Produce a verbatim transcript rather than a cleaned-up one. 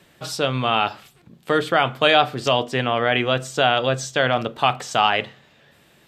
Some uh, first round playoff results in already. Let's uh, let's start on the puck side.